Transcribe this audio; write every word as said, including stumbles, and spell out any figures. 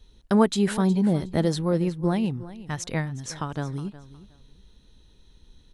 "And what do you find in it that is worthy of blame?" asked Aramis haughtily.